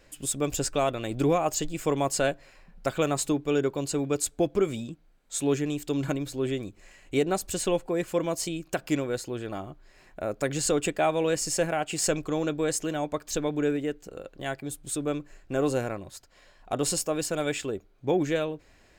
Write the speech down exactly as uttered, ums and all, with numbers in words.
způsobem přeskládaný. Druhá a třetí formace takhle nastoupily dokonce vůbec poprvé složený v tom daném složení. Jedna z přesilovkových formací taky nově složená, takže se očekávalo, jestli se hráči semknou, nebo jestli naopak třeba bude vidět nějakým způsobem nerozehranost. A do sestavy se nevešli bohužel